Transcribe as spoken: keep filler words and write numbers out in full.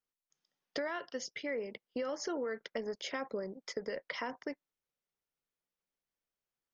Throughout this period he also worked as a chaplain to the Catholic